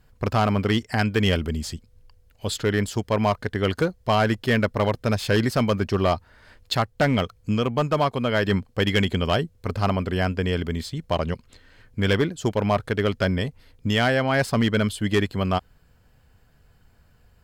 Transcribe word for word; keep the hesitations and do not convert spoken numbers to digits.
പ്രധാനമന്ത്രി Anthony Albanese. Australian സൂപ്പർമാർക്കറ്റുകൾക്ക് പാലിക്കേണ്ട പ്രവർത്തന ശൈലി സംബന്ധിച്ചുള്ള ചട്ടങ്ങൾ നിർബന്ധമാക്കുന്ന കാര്യം പരിഗണിക്കുന്നതായി പ്രധാനമന്ത്രി ആന്റണി അൽബനീസി പറഞ്ഞു. നിലവിൽ സൂപ്പർമാർക്കറ്റുകൾ തന്നെ ന്യായമായ സമീപനം സ്വീകരിക്കുമെന്ന